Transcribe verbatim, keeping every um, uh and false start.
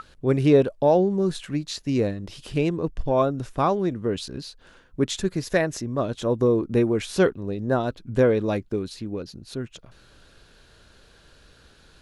When he had almost reached the end, he came upon the following verses, which took his fancy much, although they were certainly not very like those he was in search of.